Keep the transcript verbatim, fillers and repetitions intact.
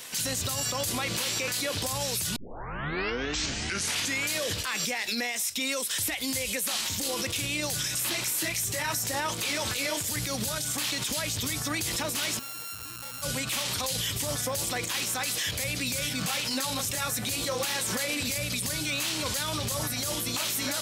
Since those stones might break your bones. Still, I got mad skills, setting niggas up for the kill. Six, six, style, style, ill, ill. Freaking once, freaking twice, three, three times nice. We cocoa, froze, froze like ice, ice. Baby, baby, biting on my styles to get your ass ready. Babies ringing around the rosy, rosy, up,